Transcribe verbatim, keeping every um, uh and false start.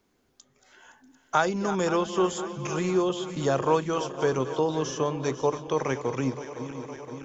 Hay numerosos ríos y arroyos, pero todos son de corto recorrido.